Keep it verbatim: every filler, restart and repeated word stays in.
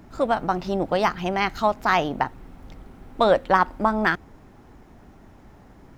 คือแบบบางทีหนูก็อยากให้แม่เข้าใจแบบเปิดรับบ้างนะ